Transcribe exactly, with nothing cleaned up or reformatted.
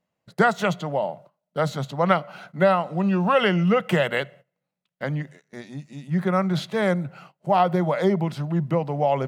That's just a wall. That's just a wall. Now, now when you really look at it, and you, you can understand why they were able to rebuild the wall